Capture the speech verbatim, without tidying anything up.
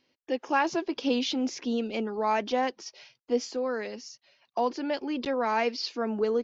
The classification scheme in Roget's thesaurus ultimately derives from Willis's